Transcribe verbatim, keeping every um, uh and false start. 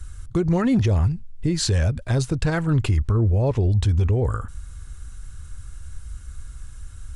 "Good morning, John," he said as the tavern keeper waddled to the door.